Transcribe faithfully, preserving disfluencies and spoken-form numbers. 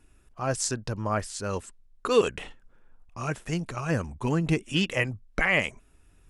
I said to myself, good, I think I am going to eat, and bang!